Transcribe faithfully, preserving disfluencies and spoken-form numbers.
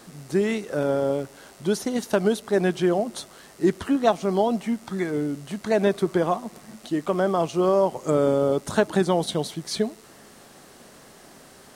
des, euh, de ces fameuses planètes géantes et plus largement du, euh, du Planet Opera, qui est quand même un genre euh, très présent en science-fiction.